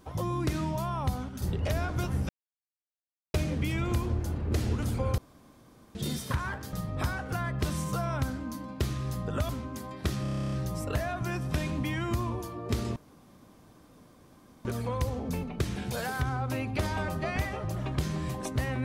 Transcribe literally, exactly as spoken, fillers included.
Who you are, everything beautiful. She's hot, hot like the sun. So everything beautiful. But I'll be goddamn.